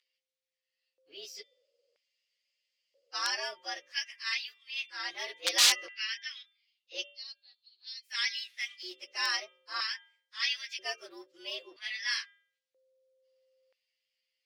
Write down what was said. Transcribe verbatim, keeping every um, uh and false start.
विश्व बारह वर्षक आयु में आधर भेलाक बादो एकटा प्रतिभाशाली संगीतकार आ आयोजकक रूप में उभरला।